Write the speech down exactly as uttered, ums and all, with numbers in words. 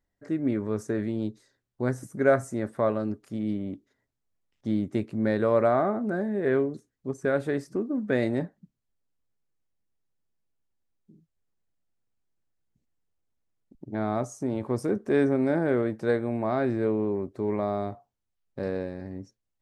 de mim, você vir com essas gracinhas falando que, que tem que melhorar, né? Eu, você acha isso tudo bem, né? Ah, sim, com certeza, né? Eu entrego mais, eu tô lá. é,